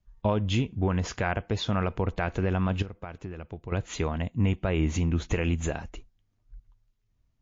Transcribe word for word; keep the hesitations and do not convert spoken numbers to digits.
Oggi buone scarpe sono alla portata della maggior parte della popolazione nei paesi industrializzati.